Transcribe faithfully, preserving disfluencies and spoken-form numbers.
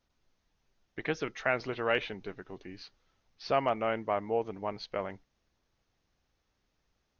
Because of transliteration difficulties, some are known by more than one spelling.